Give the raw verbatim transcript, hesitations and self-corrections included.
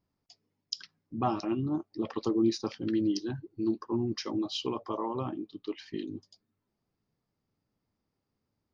Baran, la protagonista femminile, non pronuncia una sola parola in tutto il film.